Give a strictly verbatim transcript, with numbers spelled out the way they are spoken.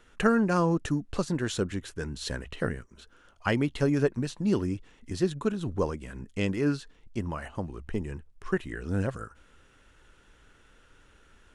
Turn now to pleasanter subjects than sanitariums. I may tell you that Miss Neelie is as good as well again, and is, in my humble opinion, prettier than ever.